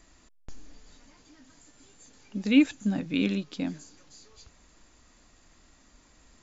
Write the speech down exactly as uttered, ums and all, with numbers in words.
дрифт на велике